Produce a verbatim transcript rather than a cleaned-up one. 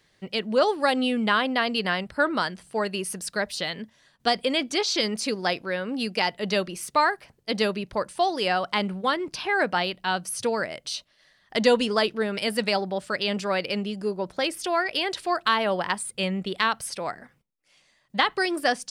It will run you nine ninety-nine per month for the subscription. But in addition to Lightroom, you get Adobe Spark, Adobe Portfolio, and one terabyte of storage. Adobe Lightroom is available for Android in the Google Play Store and for iOS in the App Store. That brings us